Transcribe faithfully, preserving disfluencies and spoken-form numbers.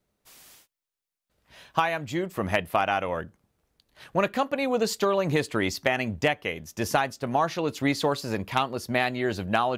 Hi, I'm Jude from head fi dot org. When a company with a sterling history spanning decades decides to marshal its resources and countless man-years of knowledge